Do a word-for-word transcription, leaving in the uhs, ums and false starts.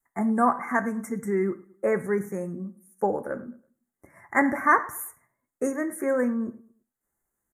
and not having to do everything for them. And perhaps even feeling